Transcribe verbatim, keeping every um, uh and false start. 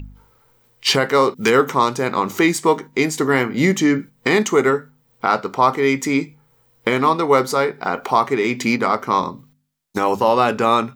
Check out their content on Facebook, Instagram, YouTube, and Twitter at the Pocket AT, and on their website at pocket A T dot com. Now with all that done,